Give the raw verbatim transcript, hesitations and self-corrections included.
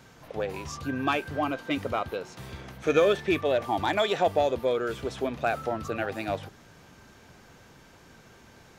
ways you might want to think about this. For those people at home, I know you help all the boaters with swim platforms and everything else.